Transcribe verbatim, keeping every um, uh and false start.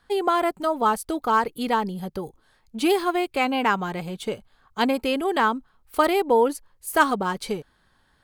આ ઇમારતનો વાસ્તુકાર ઈરાની હતો, જે હવે કેનેડામાં રહે છે અને તેનું નામ ફરેબોર્ઝ શાહબા છે.